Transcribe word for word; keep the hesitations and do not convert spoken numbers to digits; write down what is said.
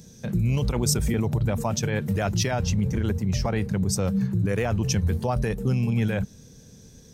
Nu trebuie să fie locuri de afacere, de aceea cimitirele Timișoarei trebuie să le readucem pe toate în mâinile